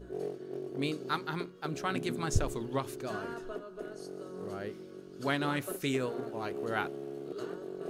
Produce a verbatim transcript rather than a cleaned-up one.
I mean, I'm, I'm, I'm trying to give myself a rough guide, right? When I feel like we're at